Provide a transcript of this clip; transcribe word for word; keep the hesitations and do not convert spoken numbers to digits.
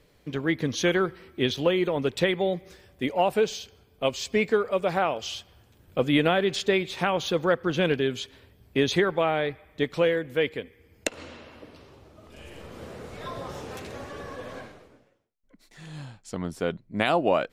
To reconsider is laid on the table the office of Speaker of the House of the United States House of Representatives is hereby declared vacant. Someone said, now what?